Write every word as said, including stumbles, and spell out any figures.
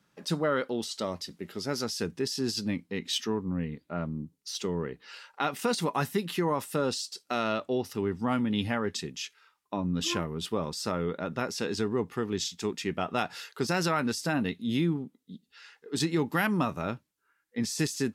to where it all started, because as I said, this is an extraordinary um, story. Uh, first of all, I think you're our first uh, author with Romany heritage on the show as well. So uh, that's a, it's a real privilege to talk to you about that. Because as I understand it, you was it your grandmother insisted